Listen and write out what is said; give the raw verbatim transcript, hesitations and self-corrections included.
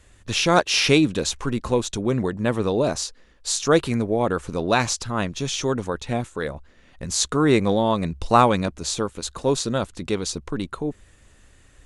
The shot shaved us pretty close to windward nevertheless, striking the water for the last time just short of our taffrail, and scurrying along and plowing up the surface close enough to give us a pretty cool